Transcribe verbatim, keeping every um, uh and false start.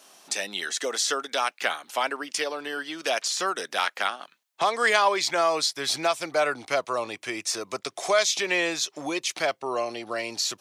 ten years. Go to Serta dot com. Find a retailer near you. That's Serta dot com. Hungry Howie's knows there's nothing better than pepperoni pizza, but the question is, which pepperoni reigns supreme?